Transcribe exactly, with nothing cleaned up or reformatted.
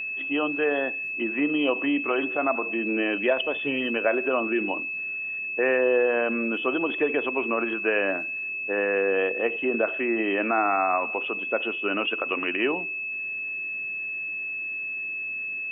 Ισχύονται οι δήμοι οι οποίοι προήλθαν από τη διάσπαση μεγαλύτερων δήμων. Ε, στο Δήμο της Κέρκυρας, όπως γνωρίζετε, ε, έχει ενταχθεί ένα ποσό της τάξης του ενός εκατομμυρίου.